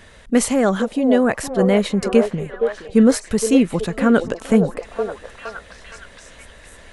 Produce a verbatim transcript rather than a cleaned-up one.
Miss Hale, have you no explanation to give me? You must perceive what I cannot but think.